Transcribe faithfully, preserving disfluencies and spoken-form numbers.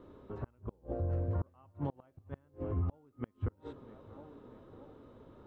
For optimal lifespan, always make sure to sleep.